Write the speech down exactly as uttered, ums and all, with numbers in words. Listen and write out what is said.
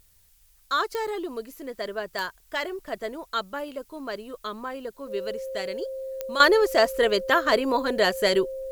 ఆచారాలు ముగిసిన తరువాత, కరమ్ కథను అబ్బాయిలకు మరియు అమ్మాయిలకు వివరిస్తారని మానవ శాస్త్రవేత్త హరి మోహన్ రాశారు.